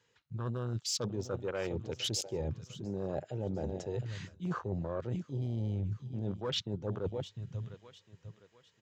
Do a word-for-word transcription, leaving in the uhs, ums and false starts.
No, one w sobie zawierają te wszystkie elementy i humor, i właśnie dobre